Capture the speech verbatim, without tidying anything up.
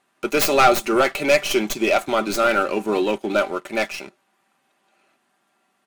but this allows direct connection to the F M O D Designer over a local network connection.